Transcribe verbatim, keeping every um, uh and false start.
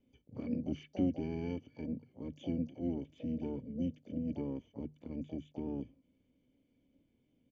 Wann bist du da und was sind eure Ziele? Mitglieder, was kannst du da?